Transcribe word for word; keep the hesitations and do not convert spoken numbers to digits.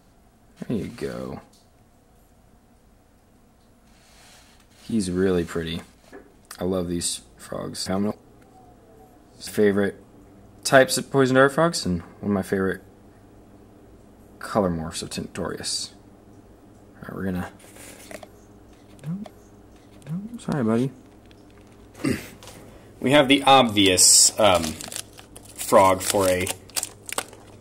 There you go. He's really pretty. I love these frogs. Favorite types of poison dart frogs, and one of my favorite color morphs of Tintorius. Alright, we're gonna... No, no, sorry, buddy. We have the obvious um, frog for a